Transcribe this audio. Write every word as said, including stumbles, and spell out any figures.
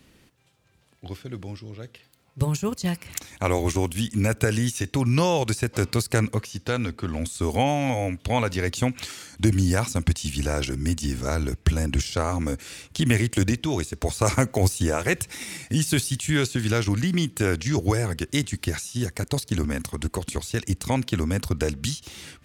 On refait le bonjour, Jacques. Bonjour Jack. Alors aujourd'hui, Nathalie, c'est au nord de cette Toscane occitane que l'on se rend. On prend la direction de Millars, un petit village médiéval plein de charme qui mérite le détour et c'est pour ça qu'on s'y arrête. Il se situe, ce village, aux limites du Rouergue et du Quercy, à quatorze kilomètres de Corte-sur-Ciel et trente kilomètres d'Albi.